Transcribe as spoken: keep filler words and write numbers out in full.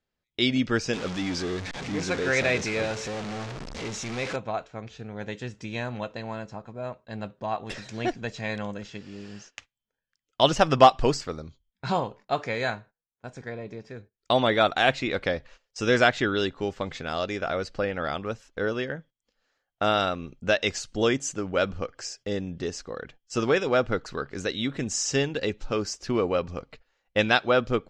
eighty percent of the user. It's a great idea, Samuel, is you make a bot function where they just D M what they want to talk about, and the bot will just link to the channel they should use. I'll just have the bot post for them. Oh, okay, yeah. That's a great idea, too. Oh my god, I actually, okay. So there's actually a really cool functionality that I was playing around with earlier um, that exploits the webhooks in Discord. So the way that webhooks work is that you can send a post to a webhook, and that webhook